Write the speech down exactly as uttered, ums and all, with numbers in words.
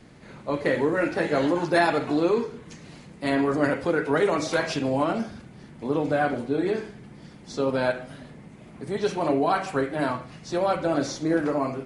Okay, we're going to take a little dab of glue, and we're going to put it right on section one. A little dab will do you, so that if you just want to watch right now, see all I've done is smeared it on